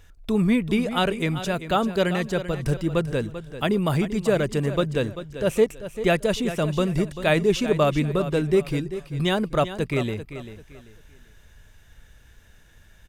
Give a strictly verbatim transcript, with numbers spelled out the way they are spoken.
तुम्ही डीआरएमच्या काम करण्याच्या पद्धतीबद्दल आणि माहितीच्या रचनेबद्दल तसेच त्याच्याशी संबंधित कायदेशीर बाबींबद्दल देखील ज्ञान प्राप्त केले.